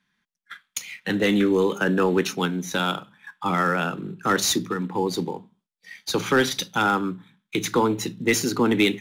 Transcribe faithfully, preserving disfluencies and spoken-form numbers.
And then you will uh, know which ones uh, are, um, are superimposable. So first, um, it's going to, this is going to be an